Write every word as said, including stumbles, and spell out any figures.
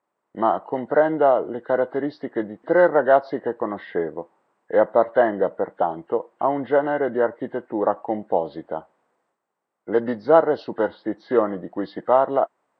ma comprenda le caratteristiche di tre ragazzi che conoscevo e appartenga pertanto a un genere di architettura composita. Le bizzarre superstizioni di cui si parla